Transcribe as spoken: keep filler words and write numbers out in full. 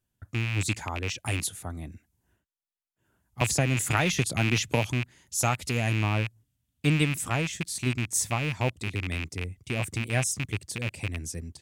musikalisch einzufangen. Auf seinen Freischütz angesprochen, sagte er einmal: In dem Freischütz liegen zwei Hauptelemente, die auf den ersten Blick zu erkennen sind.